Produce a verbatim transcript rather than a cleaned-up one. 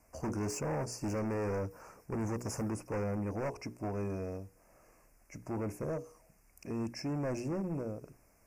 progression. Si jamais euh, au niveau de ta salle de sport il y a un miroir, tu pourrais, euh, tu pourrais le faire. Et tu imagines